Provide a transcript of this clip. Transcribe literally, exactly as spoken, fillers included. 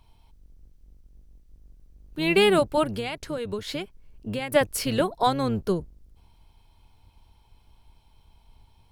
পেড়ের ওপর গ্যাঁট হয়ে বসে গেঁজাচ্ছিল অনন্ত।